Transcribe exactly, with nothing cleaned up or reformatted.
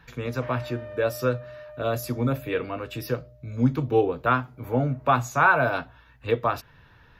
clientes a partir dessa uh, segunda-feira. Uma notícia muito boa, tá? Vão passar a repassar